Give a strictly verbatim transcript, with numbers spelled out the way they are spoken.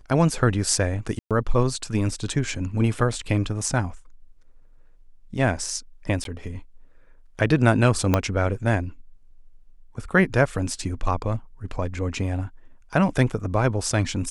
I once heard you say that you were opposed to the institution when you first came to the South. Yes, answered he. I did not know so much about it then. With great deference to you, Papa, replied Georgiana, I don't think that the Bible sanctions